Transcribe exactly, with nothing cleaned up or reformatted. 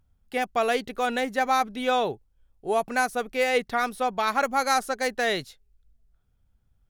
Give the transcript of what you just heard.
केँ पलटि कऽ नहि जवाब दियौ। ओ अपना सभकेँ एहिठामसँ बाहर भगा सकैत अछि।